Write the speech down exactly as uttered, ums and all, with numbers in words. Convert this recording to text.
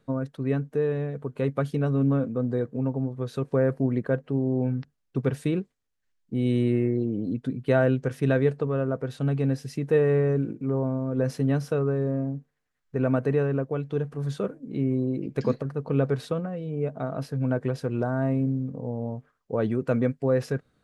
estudiantes, porque hay páginas donde, donde uno como profesor puede publicar tu, tu perfil y, y, tu- y queda el perfil abierto para la persona que necesite lo- la enseñanza de, de la materia de la cual tú eres profesor y te contactas con la persona y ha- haces una clase online o, o ayuda. También puede ser